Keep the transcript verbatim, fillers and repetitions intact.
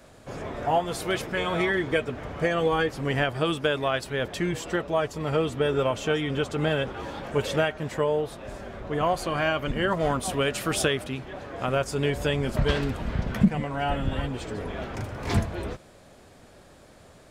On the switch panel here, you've got the panel lights, and we have hose bed lights. We have two strip lights in the hose bed that I'll show you in just a minute, which that controls. We also have an air horn switch for safety. Uh, that's a new thing that's been coming around in the industry.